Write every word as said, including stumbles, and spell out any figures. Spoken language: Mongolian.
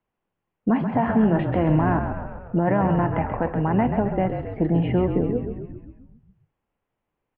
Маш сайхан морьтой юм аа. Морио унаад авахад манай цог зайд сэргэн шүү гэв.